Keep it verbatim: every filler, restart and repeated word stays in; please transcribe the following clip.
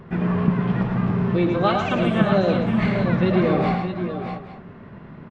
Wait, the last time we had a video.